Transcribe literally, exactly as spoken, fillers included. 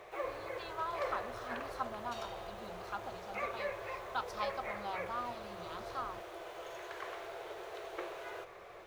ดีมากค่ะลูกค้ามีคำแนะนำอะไรอื่นๆไหมคะเผื่อดิฉันจะไปปรับใช้กับโรงแรมได้อะไรอย่างเงี้ยค่ะ